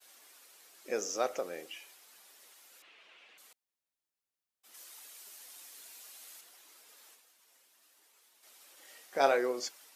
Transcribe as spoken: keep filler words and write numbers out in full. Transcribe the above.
Exatamente. Cara, eu,